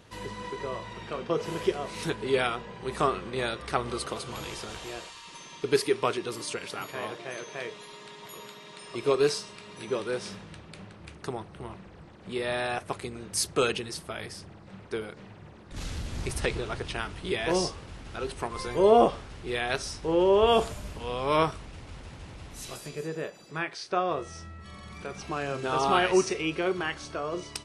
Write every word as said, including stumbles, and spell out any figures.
We can't, we can't bother to look it up. Yeah, we can't. Yeah, calendars cost money, so yeah, the biscuit budget doesn't stretch that okay, far. Okay, okay, okay. You got this. You got this. Come on, come on. Yeah, fucking spurge in his face. Do it. He's taking it like a champ. Yes. Oh. That looks promising. Oh. Yes. Oh. Oh. I think I did it. Max Stars. That's my um, nice. That's my alter ego, Max Stars.